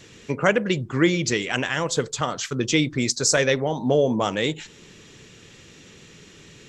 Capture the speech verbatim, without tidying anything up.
Incredibly greedy and out of touch for the G Ps to say they want more money.